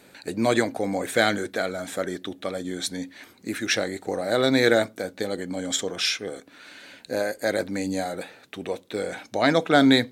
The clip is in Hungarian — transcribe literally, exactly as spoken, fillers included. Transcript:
egy nagyon komoly felnőtt ellenfelé tudta legyőzni ifjúsági kora ellenére, tehát tényleg egy nagyon szoros eredménnyel tudott bajnok lenni.